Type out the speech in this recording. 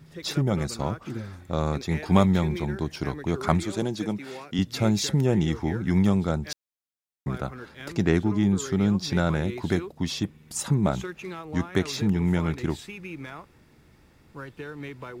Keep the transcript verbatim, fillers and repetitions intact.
칠 명에서 어, 지금 구만 명 정도 줄었고요. 감소세는 지금 이천십 년 이후 육 년간 입니다. 특히 내국인 수는 지난해 구백구십삼만 육백십육 명을 기록